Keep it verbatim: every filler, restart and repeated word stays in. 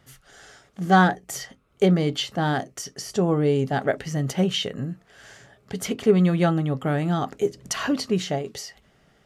that image, that story, that representation, particularly when you're young and you're growing up, it totally shapes